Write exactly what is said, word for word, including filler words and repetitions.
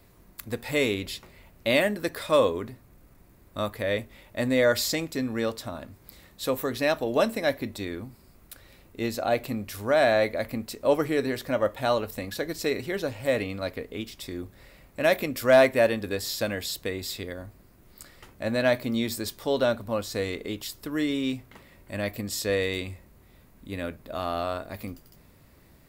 the page and the code, okay, and they are synced in real time. So for example, one thing I could do is I can drag, I can, t over here there's kind of our palette of things. So I could say here's a heading like a H two, and I can drag that into this center space here. And then I can use this pull down component, say H three, and I can say, you know, uh, I can